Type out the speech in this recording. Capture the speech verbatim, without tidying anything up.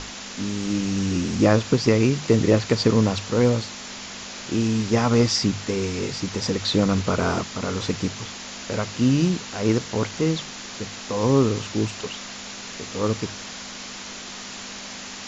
y ya después de ahí tendrías que hacer unas pruebas y ya ves si te, si te seleccionan para, para los equipos. Pero aquí hay deportes de todos los gustos, de todo lo que